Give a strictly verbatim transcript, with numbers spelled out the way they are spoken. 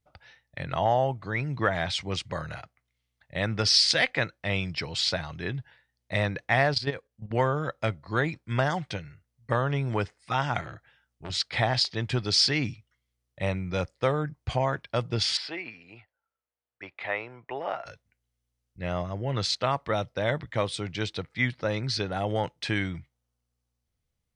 and all green grass was burnt up. And the second angel sounded, and as it were a great mountain burning with fire was cast into the sea, and the third part of the sea became blood. Now, I want to stop right there because there are just a few things that I want to